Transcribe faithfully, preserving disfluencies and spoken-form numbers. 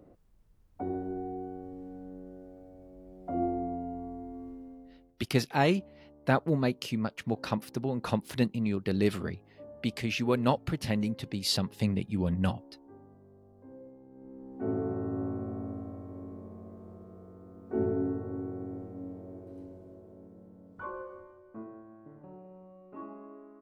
Because A, that will make you much more comfortable and confident in your delivery, because you are not pretending to be something that you are not.